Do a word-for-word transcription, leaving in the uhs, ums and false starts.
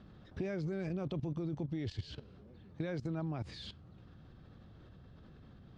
Χρειάζεται να το αποκωδικοποιήσεις. Χρειάζεται να μάθεις.